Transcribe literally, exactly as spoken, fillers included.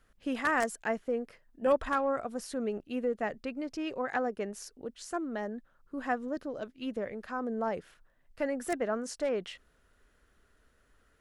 He has, I think, no power of assuming either that dignity or elegance which some men, who have little of either in common life, can exhibit on the stage.